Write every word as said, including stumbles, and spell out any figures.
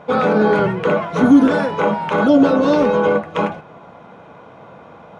Euh, je voudrais, normalement,